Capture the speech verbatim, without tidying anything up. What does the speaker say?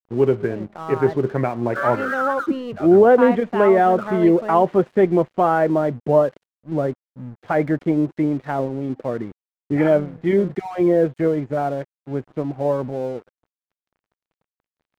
would have been oh if this would have come out in like I August. Mean, there won't be Let me just lay out to you Quinn. Alpha Sigma Phi my butt like Tiger King themed Halloween party. You're gonna have dudes going as Joey Exotic with some horrible